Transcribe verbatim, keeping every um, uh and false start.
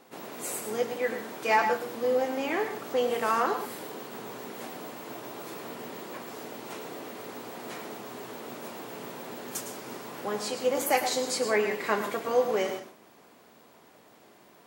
Slip your dab of glue in there, clean it off. Once you get a section to where you're comfortable with